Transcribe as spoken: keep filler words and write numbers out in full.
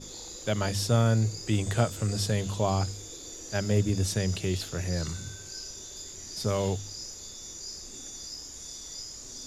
that my son, being cut from the same cloth, that may be the same case for him. So